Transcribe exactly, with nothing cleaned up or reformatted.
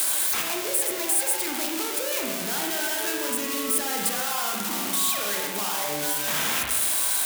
And this is my sister, Rainbow Dim. nine eleven was an inside job. Sure it was.